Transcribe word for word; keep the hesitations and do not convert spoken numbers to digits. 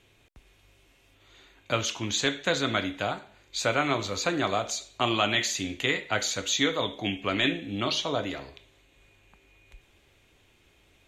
Els conceptes a meritar seran els assenyalats en l'annex cinquè a excepció del complement no salarial.